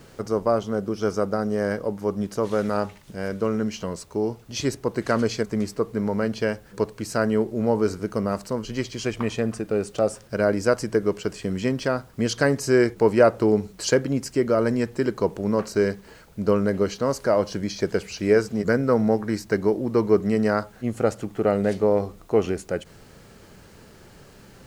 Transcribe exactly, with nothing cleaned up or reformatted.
Bardzo ważne, duże zadanie obwodnicowe na Dolnym Śląsku. Dzisiaj spotykamy się w tym istotnym momencie podpisaniu umowy z wykonawcą. trzydzieści sześć miesięcy to jest czas realizacji tego przedsięwzięcia. Mieszkańcy powiatu trzebnickiego, ale nie tylko, północy Dolnego Śląska, oczywiście też przyjezdni, będą mogli z tego udogodnienia infrastrukturalnego korzystać.